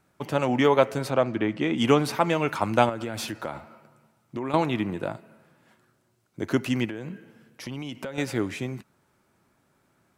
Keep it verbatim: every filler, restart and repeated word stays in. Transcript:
못하는 우리와 같은 사람들에게 이런 사명을 감당하게 하실까? 놀라운 일입니다. 근데 그 비밀은 주님이 이 땅에 세우신